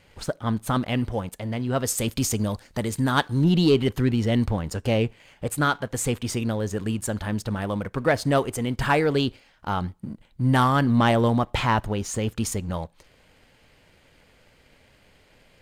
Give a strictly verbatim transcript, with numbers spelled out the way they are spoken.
um, some endpoints, and then you have a safety signal that is not mediated through these endpoints, okay? It's not that the safety signal is it leads sometimes to myeloma to progress. No, it's an entirely um, non-myeloma pathway safety signal.